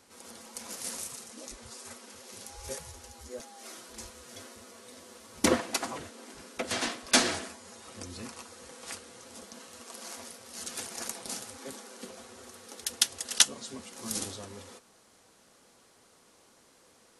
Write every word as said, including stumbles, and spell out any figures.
Not as much point as I would.